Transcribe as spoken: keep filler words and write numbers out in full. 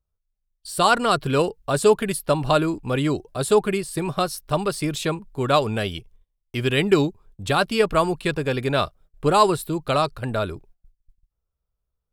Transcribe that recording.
సారనాథ్లో అశోకుడి స్తంభాలు మరియు అశోకుడి సింహ స్తంభశీర్షం కూడా ఉన్నాయి, ఇవి రెండూ జాతీయ ప్రాముఖ్యత కలిగిన పురావస్తు కళాఖండాలు.